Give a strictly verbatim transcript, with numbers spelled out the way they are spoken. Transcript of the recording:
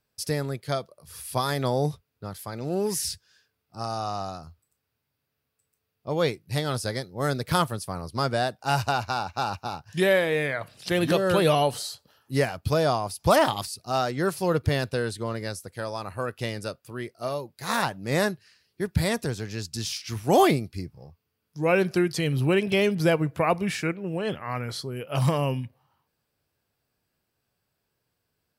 Stanley Cup final, not finals. Uh, oh, wait, hang on a second. We're in the conference finals. My bad. Ah, ha, ha, ha, ha. Yeah, yeah, yeah. Stanley Cup You're, playoffs. Yeah, playoffs. Playoffs. Uh, your Florida Panthers going against the Carolina Hurricanes up three oh. God, man. Your Panthers are just destroying people. Running through teams. Winning games that we probably shouldn't win, honestly. Um,